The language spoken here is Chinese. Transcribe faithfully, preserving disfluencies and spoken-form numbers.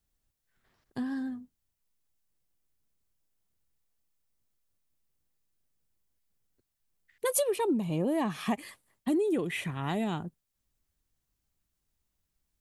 啊，那基本上没了呀，还还能有啥呀？